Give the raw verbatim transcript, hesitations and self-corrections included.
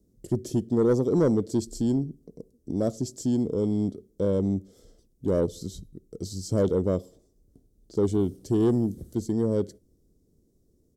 Kritiken oder was auch immer mit sich ziehen, nach sich ziehen und ähm, ja, es ist, es ist halt einfach, solche Themen bringen halt